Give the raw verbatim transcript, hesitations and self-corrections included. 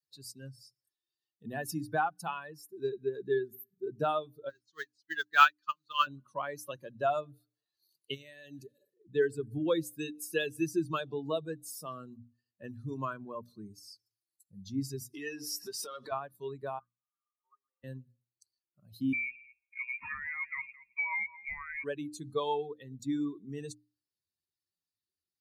righteousness. And as he's baptized, the, the, there's the dove, uh, sorry, the Spirit of God comes on Christ like a dove. And there's a voice that says, "This is my beloved Son, in whom I am well pleased." And Jesus is the Son of God, fully God. And uh, he ready to go and do ministry.